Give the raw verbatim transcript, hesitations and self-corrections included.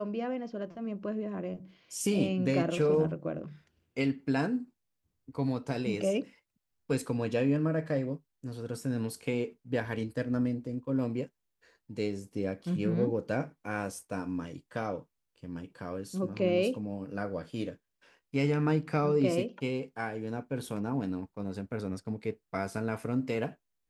Colombia a Venezuela también puedes viajar en, Sí, en de carro, si no hecho, recuerdo. el plan como tal ¿Ok? es, pues como ella vive en Maracaibo, nosotros tenemos que viajar internamente en Colombia desde aquí de Ujú. Bogotá hasta Maicao, que Maicao es más Ok, o menos como La Guajira. Y allá en Maicao ok. dice que hay una persona, bueno, conocen personas como que pasan la frontera